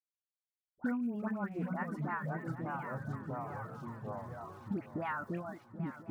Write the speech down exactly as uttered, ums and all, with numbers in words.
พรุ่งนี้วันหยุดราชการหยุดยาวด้วย